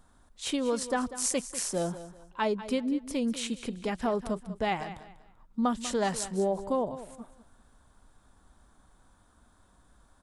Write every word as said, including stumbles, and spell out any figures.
She was that sick, sir. I didn't think she could get out of bed, much less walk off.